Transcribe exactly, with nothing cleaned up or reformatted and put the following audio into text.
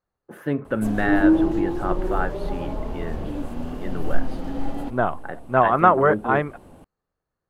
think the Mavs will be a top five seed in in the West. No, I, no, I I'm not worried. I'm